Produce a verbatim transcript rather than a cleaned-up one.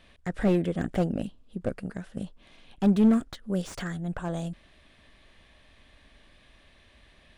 "I pray you do not thank me," he broke in gruffly, "and do not waste time in parleying.